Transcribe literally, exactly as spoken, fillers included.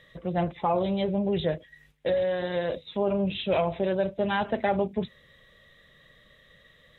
por exemplo, falo em Azambuja. Uh, se formos à Feira de Artesanato, acaba por